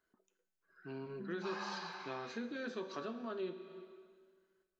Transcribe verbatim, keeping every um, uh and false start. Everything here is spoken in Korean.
음, 그래서, 야, 세계에서 가장 많이